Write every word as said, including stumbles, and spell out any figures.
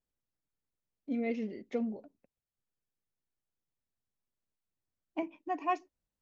因为是中国。哎，那它